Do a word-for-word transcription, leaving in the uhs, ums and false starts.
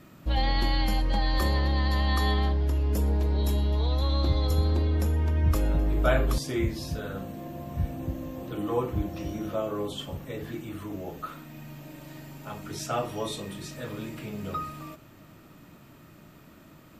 The Bible says um, the Lord will deliver us from every evil work and preserve us unto his heavenly kingdom.